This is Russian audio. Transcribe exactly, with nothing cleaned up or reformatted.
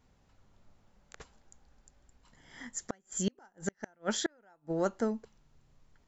спасибо за хорошую работу